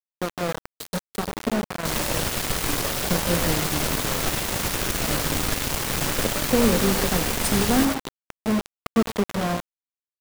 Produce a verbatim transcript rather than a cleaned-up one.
예를 들어 있지만 그것도